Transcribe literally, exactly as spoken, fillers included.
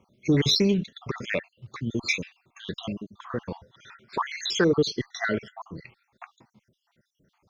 He received a birthright and promotion to become colonel for his service in California.